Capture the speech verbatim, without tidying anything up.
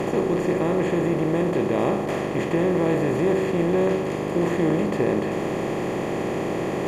ozeanische Sedimente dar, die stellenweise sehr viele Ophiolithe enthalten.